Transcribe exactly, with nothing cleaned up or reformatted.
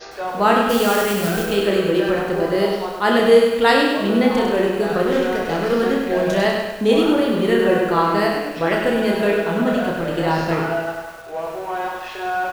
வாடிக்கையாளரின் நம்பிக்கைகளை வெளிப்படுத்துவது அல்லது கிளையண்ட் மின்னஞ்சல்களுக்கு பதிலளிக்க தவறுவது போன்ற நெறிமுறை மீறல்களுக்காக வழக்கறிஞர்கள் அனுமதிக்கப்படுகிறார்கள்.